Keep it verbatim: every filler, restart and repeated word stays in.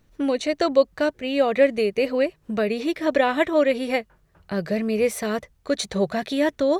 मुझे तो बुक का प्री ऑर्डर देते हुए बड़ी ही घबराहट हो रही है। अगर मेरे साथ कुछ धोखा किया तो?